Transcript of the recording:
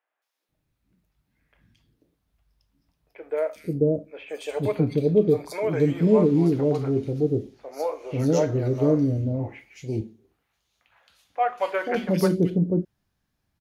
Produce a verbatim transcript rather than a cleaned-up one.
Когда, Когда начнете работать, работать замкнули, и у вас будет работать, работать само зажигание, зажигание на, на ручке. Так, моделька симпатичная.